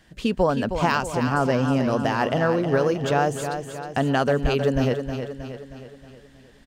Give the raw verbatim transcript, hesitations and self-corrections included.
people in people the past and how they handled that. And are we really just another page in the history?